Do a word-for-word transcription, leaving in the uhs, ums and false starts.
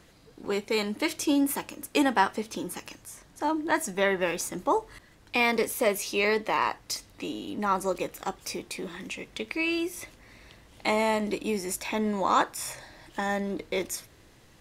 within fifteen seconds, in about fifteen seconds. So that's very, very simple. And it says here that the nozzle gets up to two hundred degrees and it uses ten watts, and it's